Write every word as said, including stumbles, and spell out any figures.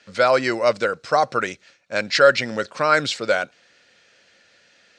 value of their property and charging them with crimes for that.